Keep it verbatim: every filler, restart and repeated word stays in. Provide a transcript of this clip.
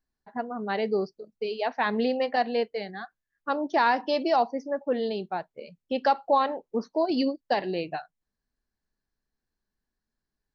हम हमारे दोस्तों से या फैमिली में कर लेते हैं ना, हम चाह के भी ऑफिस में खुल नहीं पाते कि कब कौन उसको यूज कर लेगा।